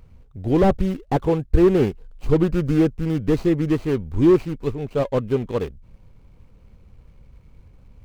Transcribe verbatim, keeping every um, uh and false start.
গোলাপি এখন ট্রেনে ছবিটি দিয়ে তিনি দেশে বিদেশে ভূয়সী প্রশংসা অর্জন করেন।